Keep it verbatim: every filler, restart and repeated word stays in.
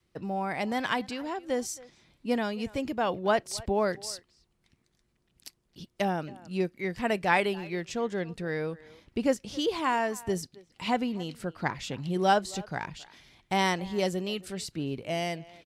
more. And then I do have this, you know, you think about what sports um, you're, you're kind of guiding your children through, because he has this heavy need for crashing. He loves to crash, and he has a need for speed, and